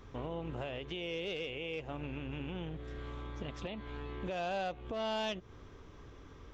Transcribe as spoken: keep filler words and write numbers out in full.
Om Bhajeham. So next line. Gappa